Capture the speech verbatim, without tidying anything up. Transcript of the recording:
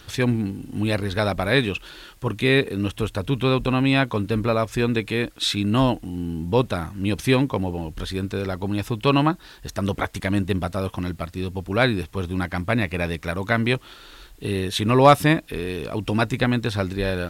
opción muy arriesgada para ellos, porque nuestro Estatuto de Autonomía contempla la opción de que si no mmm, vota mi opción como presidente de la comunidad autónoma, estando prácticamente empatados con el Partido Popular y después de una campaña que era de claro cambio, Eh, si no lo hace, eh, automáticamente saldría